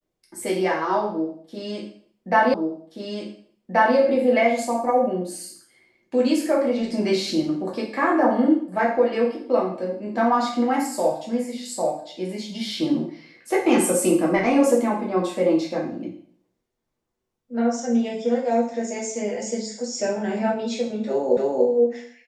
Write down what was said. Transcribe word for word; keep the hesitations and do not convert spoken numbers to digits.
Seria algo que daria que daria privilégio só pra alguns. Por isso que eu acredito em destino, porque cada um vai colher o que planta. Então eu acho que não é sorte, não existe sorte, existe destino. Você pensa assim também ou você tem uma opinião diferente que a minha? Nossa, amiga, que legal trazer essa essa discussão, né, realmente é muito